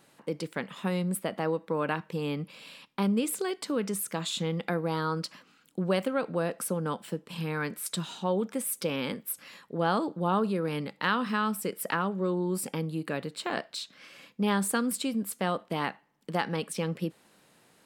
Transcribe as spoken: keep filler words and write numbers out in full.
the different homes that they were brought up in. And this led to a discussion around whether it works or not for parents to hold the stance, well, while you're in our house, it's our rules and you go to church. Now, some students felt that that makes young people